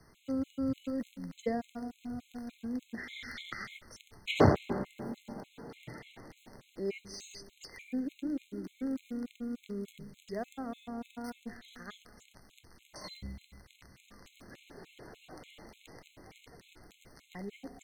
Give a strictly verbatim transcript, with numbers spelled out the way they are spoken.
I like